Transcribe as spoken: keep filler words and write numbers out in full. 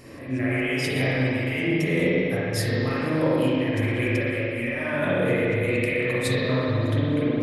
La iglesia es evidente al ser humano y la eternidad, eh, el querer conservar un futuro.